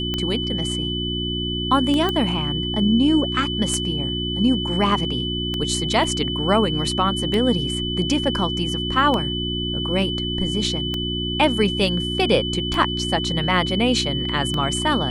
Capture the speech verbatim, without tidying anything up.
to intimacy. On the other hand, a new atmosphere, a new gravity, which suggested growing responsibilities, the difficulties of power, a great position. Everything fitted to touch such an imagination as Marcella